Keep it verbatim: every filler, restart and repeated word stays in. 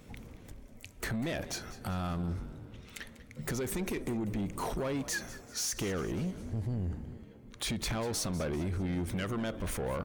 commit, because um, I think it, it would be quite scary mm-hmm. to tell somebody who you've never met before